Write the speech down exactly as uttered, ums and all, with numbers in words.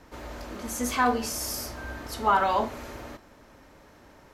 This is how we swaddle.